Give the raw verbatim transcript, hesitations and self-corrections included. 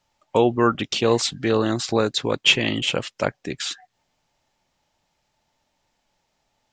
Over-the-kill civilians led to a change of tactics.